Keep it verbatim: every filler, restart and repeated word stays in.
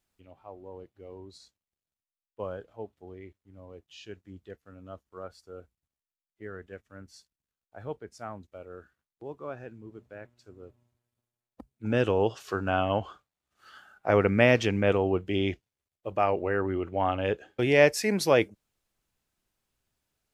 you know, how low it goes. But hopefully, you know, it should be different enough for us to hear a difference. I hope it sounds better. We'll go ahead and move it back to the middle for now. I would imagine middle would be about where we would want it. But yeah, it seems like